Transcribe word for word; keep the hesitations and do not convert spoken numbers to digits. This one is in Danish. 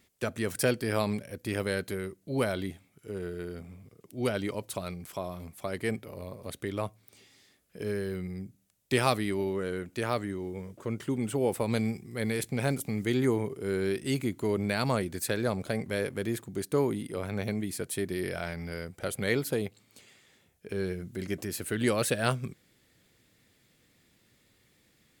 Der bliver fortalt det her om, at det har været øh, uærlig, øh, uærlig optræden fra, fra agent og, og spiller. Øh, det har vi jo, øh, det har vi jo kun klubbens ord for, men, men Esben Hansen vil jo øh, ikke gå nærmere i detaljer omkring, hvad, hvad det skulle bestå i, og han henviser til, at det er en øh, personalsag, øh, hvilket det selvfølgelig også er.